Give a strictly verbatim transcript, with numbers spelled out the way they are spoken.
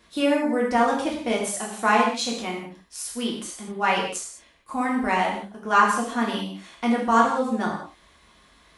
Here were delicate bits of fried chicken, sweet and white, cornbread, a glass of honey, and a bottle of milk.